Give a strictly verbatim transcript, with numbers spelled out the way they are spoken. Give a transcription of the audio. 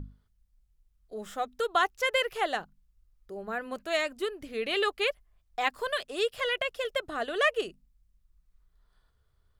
ওসব তো বাচ্চাদের খেলা। তোমার মতো একজন ধেড়ে লোকের এখনও এই খেলাটা খেলতে ভালো লাগে?